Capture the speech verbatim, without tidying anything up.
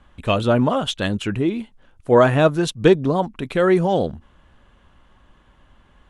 "Because I must," answered he, "for I have this big lump to carry home."